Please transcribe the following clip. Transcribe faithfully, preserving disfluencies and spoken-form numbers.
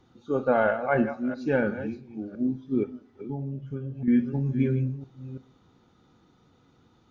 设在爱知县名古屋市东春区东町。